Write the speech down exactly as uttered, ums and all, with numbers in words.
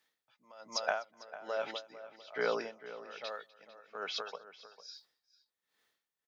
months after it left the Australian chart in the first place.